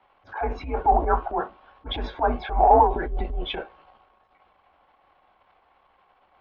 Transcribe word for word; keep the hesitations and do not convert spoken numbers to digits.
Kaisiapo Airport, which has flights from all over Indonesia.